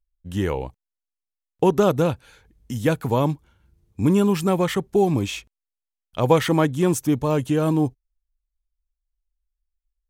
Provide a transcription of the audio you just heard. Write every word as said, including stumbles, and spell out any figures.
Гео. О, да, да, я к вам. Мне нужна ваша помощь. О вашем агентстве по океану